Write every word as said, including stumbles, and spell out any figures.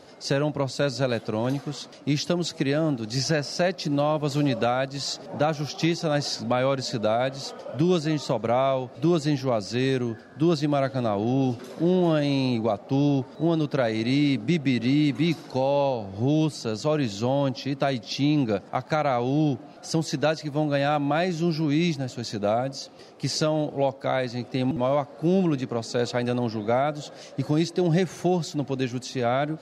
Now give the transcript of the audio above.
serão processos eletrônicos e estamos criando dezessete novas unidades da Justiça nas maiores cidades, duas em Sobral, duas em Juazeiro, duas em Maracanaú, uma em Iguatu, uma no Trairi, Bibiri, Bicó, Russas, Horizonte, Itaitinga, Acaraú. São cidades que vão ganhar mais um juiz nas suas cidades, que são locais em que tem maior acúmulo de processos ainda não julgados, e com isso tem um reforço no Poder Judiciário.